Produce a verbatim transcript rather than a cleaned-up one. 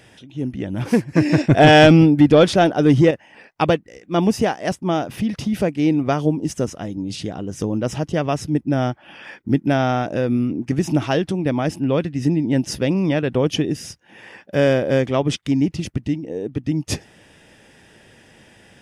Ich trinke hier ein Bier, ne? ähm, wie Deutschland, also hier, aber man muss ja erstmal viel tiefer gehen, warum ist das eigentlich hier alles so? Und das hat ja was mit einer mit einer ähm, gewissen Haltung der meisten Leute, die sind in ihren Zwängen, ja, der Deutsche ist, äh, äh, glaube ich, genetisch beding- äh, bedingt